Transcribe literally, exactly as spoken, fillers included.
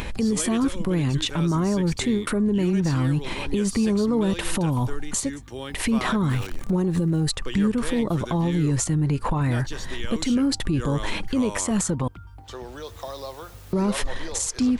In the South Branch, a mile or two from the main valley, is the Illilouette Fall, six feet high, one of the most beautiful of all the Yosemite choir, but to most people, inaccessible. Rough, steep